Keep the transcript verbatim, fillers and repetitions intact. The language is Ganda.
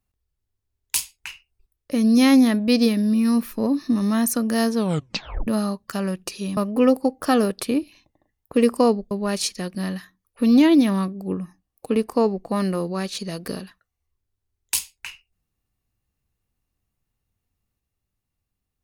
Ennyaanya bbiri emmyufu mu maaso gaazo waliwo kkaloti. Waggulu ku kkaloti kuliko obuko bwa kiragala. Ku nnyaanya waggulu kuliko obukondo obwa kiragala.